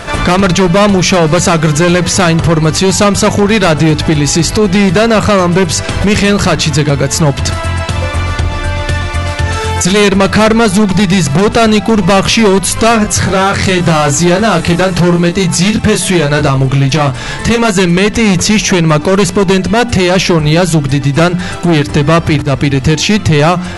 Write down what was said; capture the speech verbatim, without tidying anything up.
გამარჯობა, მუშაობას აგრძელებს საინფორმაციო სამსახური რადიო თბილისის სტუდიიდან ახალ ამბებს მიხეილ ხაჩიძე გაგაცნობთ. ძლიერმა ქარმა ზუგდიდის ბოტანიკურ ბაღში ოცდაცხრა ხე დააზიანა, აქედან თორმეტი ძირფესვიანად ამოგლიჯა. თემაზე მეტი იცის ჩვენმა კორესპონდენტმა თეა შონია ზუგდიდიდან გვერდება პირდაპირ ეთერში. თეა,